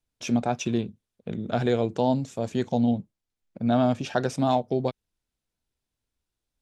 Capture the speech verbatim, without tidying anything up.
ما تعادش ليه؟ الاهلي غلطان ففي قانون، انما ما فيش حاجه اسمها عقوبه.